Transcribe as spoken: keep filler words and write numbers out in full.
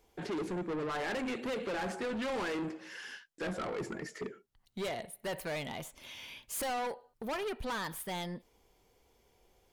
Some people were like, I didn't get picked, but I still joined. That's always nice too. Yes, that's very nice. So what are your plans then